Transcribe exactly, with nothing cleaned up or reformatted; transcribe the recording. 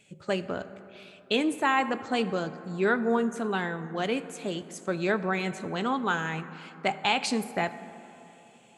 Playbook. Inside the playbook, you're going to learn what it takes for your brand to win online, the action steps